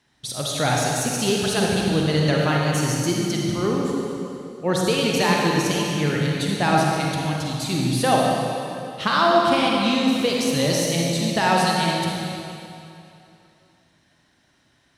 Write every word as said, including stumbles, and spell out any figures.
of stress. sixty-eight percent of people admitted their finances didn't improve or stayed exactly the same here in two thousand twenty-two. So, how can you fix this in two thousand twenty-two?